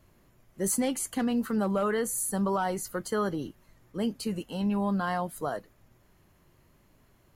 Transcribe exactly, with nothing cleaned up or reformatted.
The snakes coming from the lotus symbolize fertility, linked to the annual Nile flood.